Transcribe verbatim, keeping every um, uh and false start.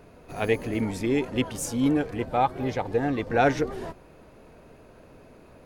Avec les musées, les piscines, les parcs, les jardins, les plages.